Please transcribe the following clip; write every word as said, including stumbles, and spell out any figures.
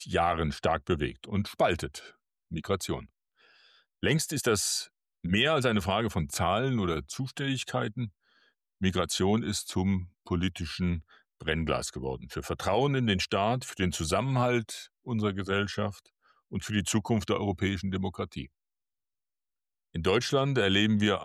Jahren stark bewegt und spaltet. Migration. Längst ist das mehr als eine Frage von Zahlen oder Zuständigkeiten. Migration ist zum politischen Brennglas geworden. Für Vertrauen in den Staat, für den Zusammenhalt unserer Gesellschaft und für die Zukunft der europäischen Demokratie. In Deutschland erleben wir